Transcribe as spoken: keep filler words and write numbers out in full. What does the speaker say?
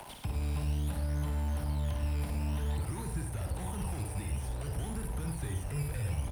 Grootste stad ochtendgodsdienst op honderd punt zes F M.